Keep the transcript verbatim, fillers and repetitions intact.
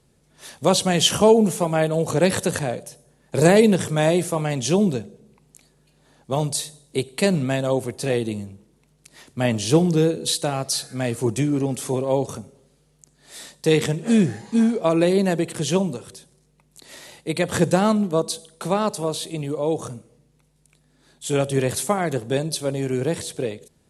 Was mij schoon van mijn ongerechtigheid. Reinig mij van mijn zonde. Want ik ken mijn overtredingen. Mijn zonde staat mij voortdurend voor ogen. Tegen u, u alleen heb ik gezondigd. Ik heb gedaan wat kwaad was in uw ogen. Zodat u rechtvaardig bent wanneer u recht spreekt.